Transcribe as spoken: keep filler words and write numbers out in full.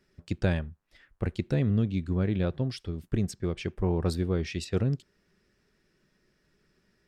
Китаем. Про Китай многие говорили о том, что в принципе вообще про развивающиеся рынки